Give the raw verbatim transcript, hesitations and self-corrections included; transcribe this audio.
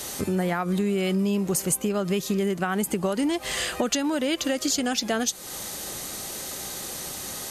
najavljuje Nimbus festival dve hiljade dvanaeste. godine. O čemu je reč, reći će naši današnji